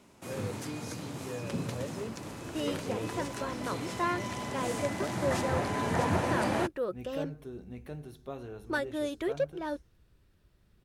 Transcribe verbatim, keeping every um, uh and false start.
Khi chạy tham quan Mỏng Tan, cài trên bức tường dâu dán vào con rùa kem. Mọi người rối rít lao